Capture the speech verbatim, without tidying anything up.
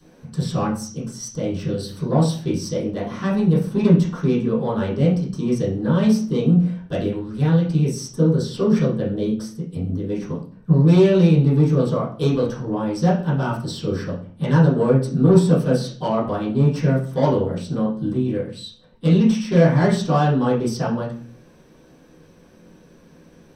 Toussaint's existentialist philosophy is saying that having the freedom to create your own identity is a nice thing, but in reality it's still the social that makes the individual. Rarely individuals are able to rise up above the social. In other words, most of us are by nature followers, not leaders. In literature, her style might be somewhat